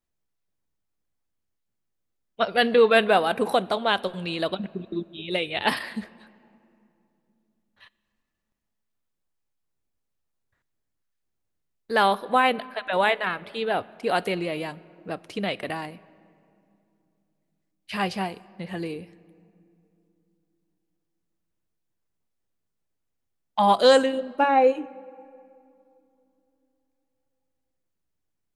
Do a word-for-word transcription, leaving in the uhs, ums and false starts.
มันมันดูเป็นแบบว่าทุกคนต้องมาตรงนี้แล้วก็ดูดูนี้อะไรเงี้ยเราว่ายเคยไปว่ายน้ำที่แบบที่ออสเตรเลียยังแบบที่ไหนก็ได้ใช่ใช่ในทะเลอ๋อเออลืมไป